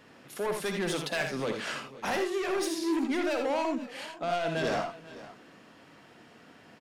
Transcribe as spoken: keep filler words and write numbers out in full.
four figures of taxes. Like, I, I was just even here that long. Uh, and then, yeah.